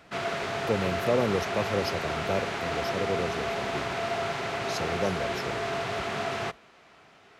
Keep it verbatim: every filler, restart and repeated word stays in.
Comenzaban los pájaros a cantar en los árboles del jardín, saludando al sol.